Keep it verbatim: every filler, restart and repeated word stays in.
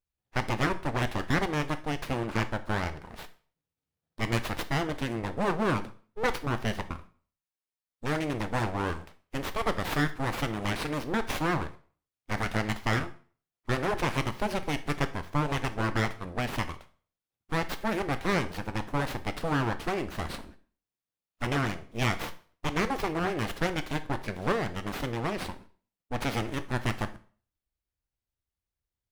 but developed a way to automatically change upper parameters. That makes experimenting in the real world much more feasible. Learning in the real world, instead of a software simulation, is much slower. Every time it fails, Renaulta had to physically pick up a four-legged robot and reset it. Perhaps three hundred times over the course of the two-hour training session. Annoying, yes, but not as annoying as trying to take what you've learned in a simulation, which is an imperfect